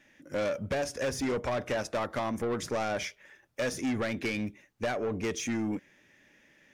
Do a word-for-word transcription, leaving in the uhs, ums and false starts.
uh, best.seopodcast.com forward slash SE ranking. That will get you